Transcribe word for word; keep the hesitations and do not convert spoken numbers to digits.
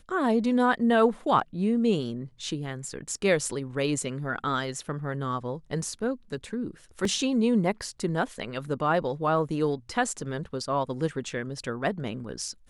"I do not know what you mean," she answered, scarcely raising her eyes from her novel, and spoke the truth, for she knew next to nothing of the Bible, while the Old Testament was all the literature Mister Redmain was